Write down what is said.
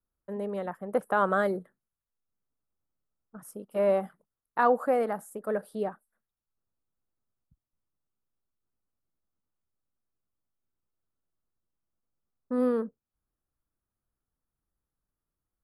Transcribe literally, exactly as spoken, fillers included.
Pandemia, la gente estaba mal. Así que auge de la psicología. Mm,